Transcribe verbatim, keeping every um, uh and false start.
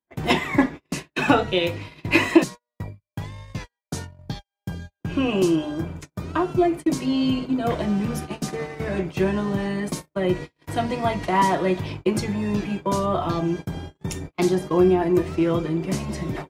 Okay. hmm. I would like to be, you know, a news anchor, a journalist, like something like that, like interviewing people, um, and just going out in the field and getting to know